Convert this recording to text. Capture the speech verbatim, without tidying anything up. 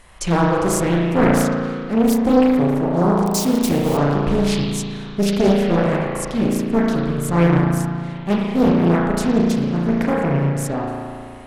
Tabitha sang first, and was thankful for all the teachable occupations which gave her an excuse for keeping silence, and him an opportunity of recovering himself.